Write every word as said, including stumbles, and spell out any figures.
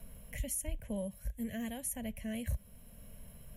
Crysau coch yn aros ar y cae.